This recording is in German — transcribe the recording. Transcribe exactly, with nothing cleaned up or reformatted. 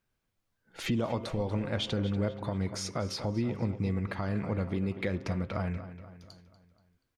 Viele Autoren erstellen Webcomics als Hobby und nehmen kein oder wenig Geld damit ein.